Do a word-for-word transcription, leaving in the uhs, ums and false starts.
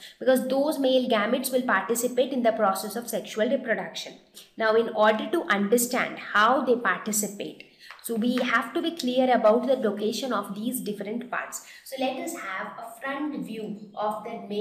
because those male gametes will participate in the process of sexual reproduction. Now, in order to understand how they participate, so we have to be clear about the location of these different parts. So let us have a front view of the male